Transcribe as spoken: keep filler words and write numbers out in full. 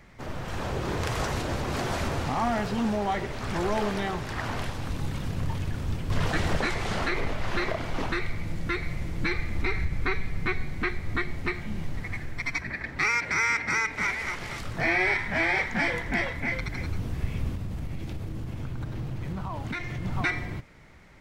All right, it's a little more like it. We're rolling now. In the hole. In the hole.